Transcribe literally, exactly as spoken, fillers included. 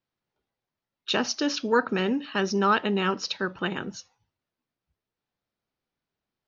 Justice Workman has not announced her plans.